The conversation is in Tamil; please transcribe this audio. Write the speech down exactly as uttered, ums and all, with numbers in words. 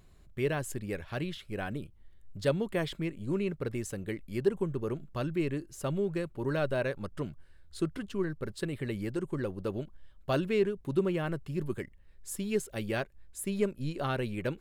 பேராசிரியர் ஹரீஷ் ஹிரானி, ஜம்மு காஷ்மீர் யூனியன் பிரதேசங்கள் எதிர்கொண்டு வரும் பல்வேறு சமூக, பொருளாதார மற்றும் சுற்றுச்சூழல் பிரச்சினைகளை எதிர்கொள்ள உதவும் பல்வேறு புதுமையான தீர்வுகள் சிஎஸ்ஐஆர் சிஎம்இஆர்ஐ யிடம்